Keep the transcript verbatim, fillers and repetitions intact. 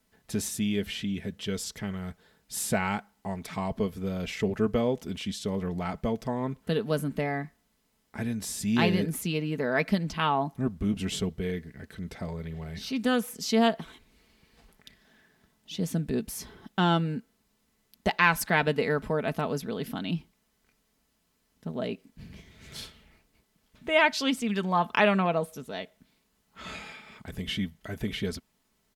to see if she had just kind of sat on top of the shoulder belt and she still had her lap belt on. But it wasn't there. I didn't see it. I didn't see it either. I couldn't tell. Her boobs are so big. I couldn't tell anyway. She does. She had. She has some boobs. Um, the ass grab at the airport I thought was really funny. The like. They actually seemed in love. I don't know what else to say. I think she. I think she has.